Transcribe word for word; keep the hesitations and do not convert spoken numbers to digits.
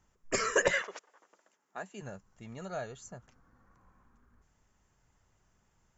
афина ты мне нравишься